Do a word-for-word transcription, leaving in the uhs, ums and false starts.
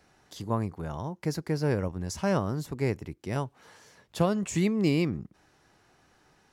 기광이고요. 계속해서 여러분의 사연 소개해드릴게요. 전주임님,